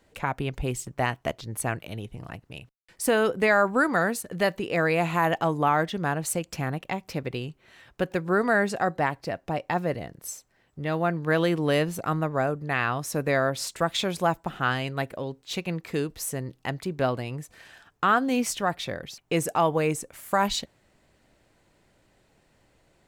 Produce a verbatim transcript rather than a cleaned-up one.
copy and pasted that. That didn't sound anything like me. So there are rumors that the area had a large amount of satanic activity, but the rumors are backed up by evidence. No one really lives on the road now, so there are structures left behind like old chicken coops and empty buildings. On these structures is always fresh